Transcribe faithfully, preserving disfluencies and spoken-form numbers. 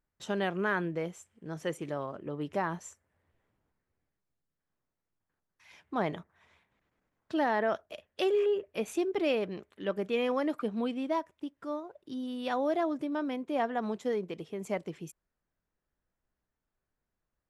John Hernández, no sé si lo, lo ubicás. Bueno, claro, e- él eh, siempre mm, lo que tiene bueno es que es muy didáctico y ahora últimamente habla mucho de inteligencia artificial.